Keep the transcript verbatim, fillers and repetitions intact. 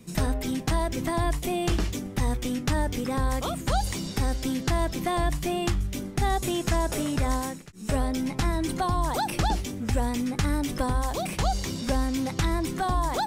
Puppy, puppy, puppy, puppy, puppy dog. Puppy, puppy, puppy, puppy, puppy dog. Run and bark, run and bark, run and bark.